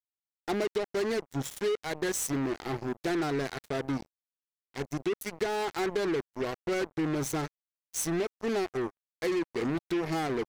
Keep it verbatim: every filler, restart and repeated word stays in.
Amedzɔƒe nye du sue aɖe si me ahũ dana le aƒea ɖi. Atitoti gã aɖe le dua ƒe domeza si mekuna o eye gbenuto hã le